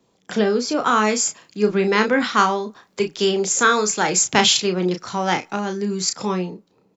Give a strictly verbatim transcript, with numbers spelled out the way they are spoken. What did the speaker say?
Close your eyes, you'll remember how the game sounds like, especially when you collect a loose coin.